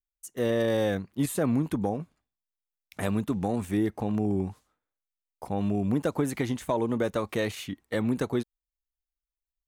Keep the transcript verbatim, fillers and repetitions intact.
é, isso é muito bom. É muito bom ver como, como muita coisa que a gente falou no Betelcast é muita coisa